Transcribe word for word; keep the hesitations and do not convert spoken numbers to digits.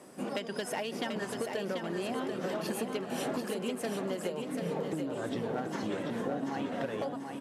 Pentru că aici am născut în România și suntem cu credință în Dumnezeu.